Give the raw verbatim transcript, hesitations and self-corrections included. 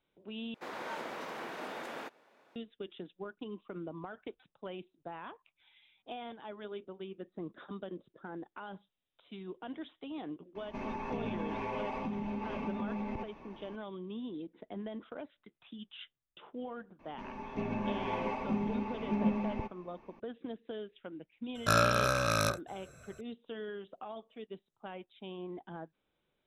we which is working from the marketplace back. And I really believe it's incumbent upon us to understand what employers, what uh, the marketplace in general needs, and then for us to teach toward that. And so input, as I said, from local businesses, from the community, from ag producers, all through the supply chain, uh,